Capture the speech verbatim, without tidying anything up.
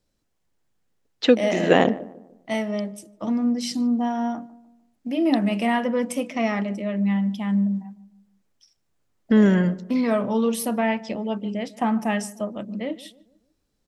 Çok Ee, güzel. evet. Onun dışında bilmiyorum ya, genelde böyle tek hayal ediyorum yani kendimi. Ee, Hmm. bilmiyorum, olursa belki olabilir. Tam tersi de olabilir.